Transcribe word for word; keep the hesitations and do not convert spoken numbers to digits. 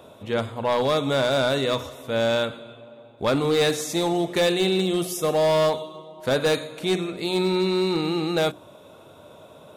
جهر وما يخفى ونيسرك لليسرى فذكر إن